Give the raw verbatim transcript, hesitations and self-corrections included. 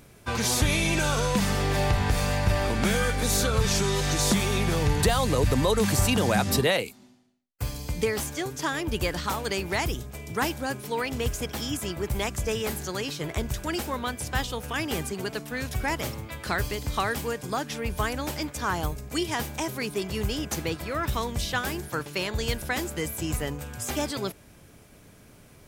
Casino. American Social Casino. Download the Moto Casino app today. There's still time to get holiday ready. Right Rug Flooring makes it easy with next day installation and twenty-four month special financing with approved credit. Carpet, hardwood, luxury vinyl, and tile. We have everything you need to make your home shine for family and friends this season. Schedule a